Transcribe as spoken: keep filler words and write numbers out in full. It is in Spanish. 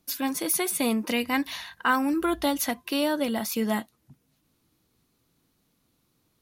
Los franceses se entregan a un brutal saqueo de la ciudad.